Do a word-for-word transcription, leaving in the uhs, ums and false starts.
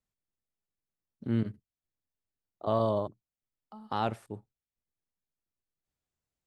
امم. اه، عارفه.